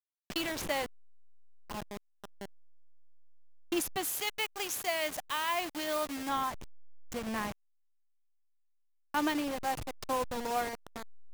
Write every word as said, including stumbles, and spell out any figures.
Peter says, he specifically says, I will not deny. How many of us have told the Lord,